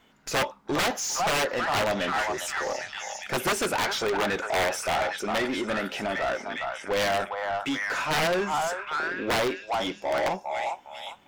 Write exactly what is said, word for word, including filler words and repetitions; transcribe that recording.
So let's start in elementary school, because this is actually when it all starts, and maybe even in kindergarten, where because white people